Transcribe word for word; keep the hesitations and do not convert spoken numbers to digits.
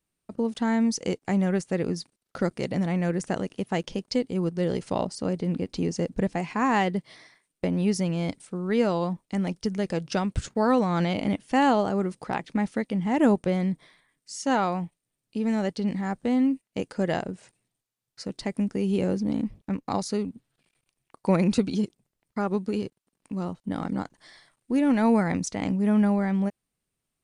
a couple of times, it, I noticed that it was crooked, and then I noticed that like if I kicked it, it would literally fall, so I didn't get to use it. But if I had been using it for real and like did like a jump twirl on it and it fell, I would have cracked my freaking head open. So even though that didn't happen, it could have. So technically he owes me. I'm also going to be probably, well, no, I'm not. We don't know where I'm staying. We don't know where I'm living.